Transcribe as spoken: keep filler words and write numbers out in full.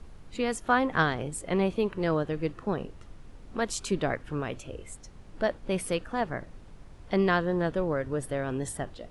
She has fine eyes, and I think no other good point. Much too dark for my taste, but they say clever, and not another word was there on the subject.